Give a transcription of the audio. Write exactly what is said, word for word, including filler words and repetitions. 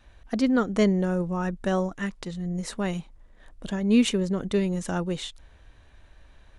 I did not then know why Belle acted in this way, but I knew she was not doing as I wished.